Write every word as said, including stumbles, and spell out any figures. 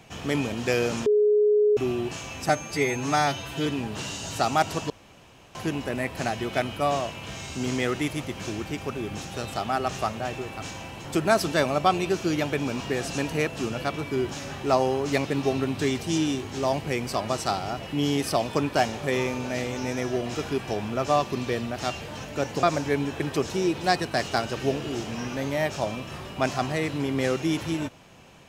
ไม่เหมือนเดิมดูชัดเจนมากขึ้นสามารถทดลองขึ้นแต่ในขณะเดียวกันก็มีเมโลดี้ที่ติดหูที่คนอื่นจะสามารถรับฟังได้ด้วยครับจุดน่าสนใจของอัลบั้มนี้ก็คือยังเป็นเหมือนเบสเมนต์เทปอยู่นะครับก็คือเรายังเป็นวงดนตรีที่ร้องเพลงสองภาษามีสองคนแต่งเพลงในในในวงก็คือผมแล้วก็คุณเบนนะครับก็ถือว่ามันเป็นเป็นจุดที่น่าจะแตกต่างจากวงอื่นในแง่ของมันทำให้มีเมโลดี้ที่